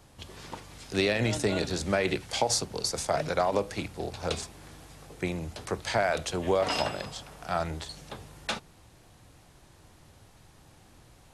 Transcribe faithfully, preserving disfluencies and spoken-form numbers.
The only thing that has made it possible is the fact that other people have been prepared to work on it, and